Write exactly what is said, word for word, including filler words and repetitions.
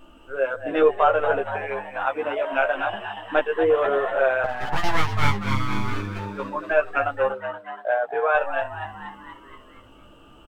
நினைவு பாடல்களுக்கு அபிநயம், நடனம், மற்றது ஒரு முன்னர் நடந்த ஒரு விவாரண